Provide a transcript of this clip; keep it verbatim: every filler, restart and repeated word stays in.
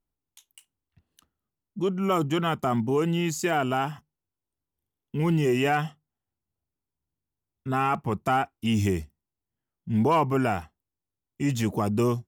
Goodluck Jonathan bụ onye isi ala, nwunye ya na-apụta ihe mgbe ọbụla iji kwado